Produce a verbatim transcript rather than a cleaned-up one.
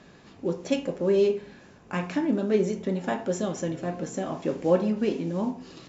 will take away I can't remember is it twenty five percent or seventy five percent of your body weight you know